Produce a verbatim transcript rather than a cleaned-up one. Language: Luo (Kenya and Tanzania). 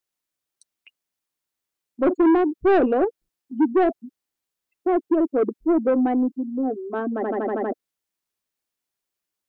Boche mag polo gi got kaachiel kod puodho manigi lum ma